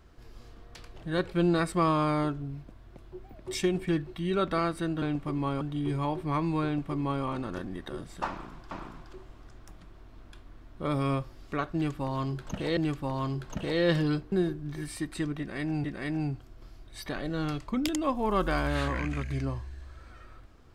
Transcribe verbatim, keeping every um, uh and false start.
Jetzt, wenn erstmal schön viele Dealer da sind, von Mario, die Haufen haben wollen von Marihuana, dann geht das. Äh, Platten gefahren, Kälen gefahren, Käl. Das ist jetzt hier mit den einen, den einen, ist der eine Kunde noch oder der unser Dealer?